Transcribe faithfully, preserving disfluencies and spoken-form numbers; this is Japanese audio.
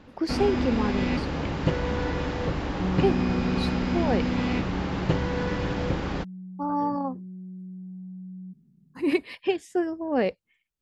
食洗機もあるんですね。え、すごい。ああ。え、すごい。